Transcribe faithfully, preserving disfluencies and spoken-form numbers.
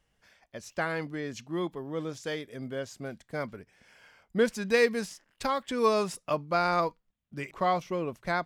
at Steinbridge Group, a real estate investment company. Mister Davis, talk to us about the Crossroad of Capital.